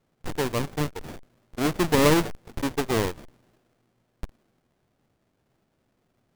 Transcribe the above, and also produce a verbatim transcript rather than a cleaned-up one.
Okay, one second. Use the board, use the board.